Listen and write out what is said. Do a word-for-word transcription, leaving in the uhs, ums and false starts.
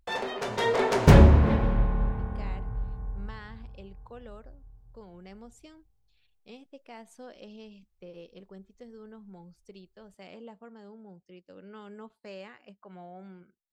Más el color con una emoción. En este caso es este, el cuentito es de unos monstruitos, o sea, es la forma de un monstruito, no, no fea, es como un,